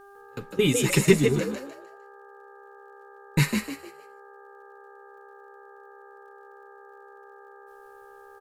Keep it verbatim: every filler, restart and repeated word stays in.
Please, continue.